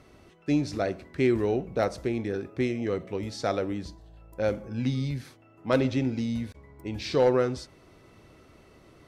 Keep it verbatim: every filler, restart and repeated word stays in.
things like payroll, that's paying their, paying your employees' salaries, um, leave, managing leave, insurance.